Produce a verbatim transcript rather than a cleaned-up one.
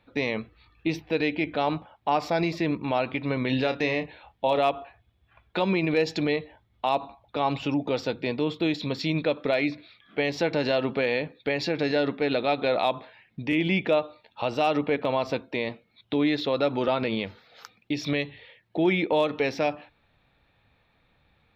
सकते हैं। इस तरह के काम आसानी से मार्केट में मिल जाते हैं और आप कम इन्वेस्ट में आप काम शुरू कर सकते हैं। दोस्तों इस मशीन का प्राइस पैंसठ हज़ार रुपये है। पैंसठ हज़ार रुपये लगाकर आप डेली का हज़ार रुपये कमा सकते हैं, तो ये सौदा बुरा नहीं है। इसमें कोई और पैसा